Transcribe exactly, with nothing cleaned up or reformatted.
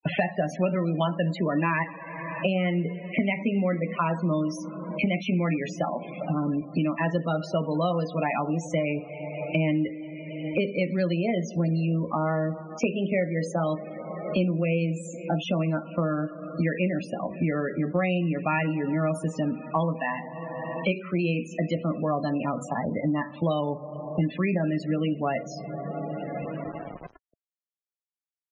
affect us, whether we want them to or not. And connecting more to the cosmos connects you more to yourself. Um, you know, as above, so below is what I always say. And it, it really is when you are taking care of yourself in ways of showing up for your inner self, your your brain, your body, your neural system, all of that. It creates a different world on the outside, and that flow and freedom is really what